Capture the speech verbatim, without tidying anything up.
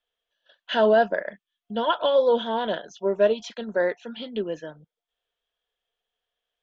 However, not all Lohanas were ready to convert from Hinduism.